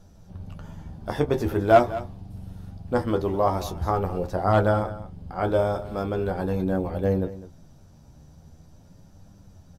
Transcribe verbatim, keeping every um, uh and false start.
أحبتي في الله، نحمد الله سبحانه وتعالى على ما من علينا وعلينا